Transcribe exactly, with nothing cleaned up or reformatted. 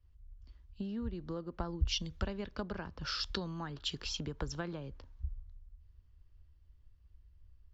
Юрий благополучный, проверка брата, что мальчик себе позволяет.